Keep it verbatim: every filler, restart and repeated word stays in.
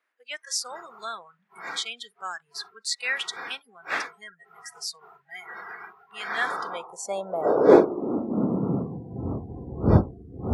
But yet the soul alone, in the change of bodies, would scarce to anyone but to him that makes the soul of man, be enough to make the same man